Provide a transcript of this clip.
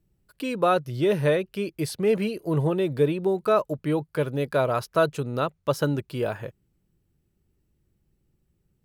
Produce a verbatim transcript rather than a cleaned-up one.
की बात ये है कि इसमें भी उन्होंने गरीबों का उपयोग करने का रास्ता चुनना पसंद किया है।